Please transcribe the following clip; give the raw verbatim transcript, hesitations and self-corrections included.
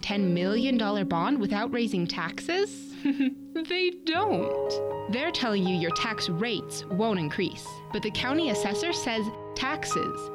ten million dollars bond without raising taxes? They don't. They're telling you your tax rates won't increase, but the county assessor says taxes